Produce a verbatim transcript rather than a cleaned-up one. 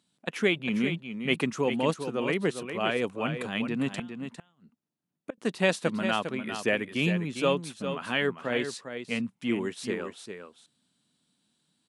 A trade union, a trade union may control may most control of the labor of the supply labor of one supply kind, of one in, a kind in a town. But the test of the monopoly, test of monopoly is that a gain, is that a gain results, results from a higher price, price and fewer, and fewer sales. sales.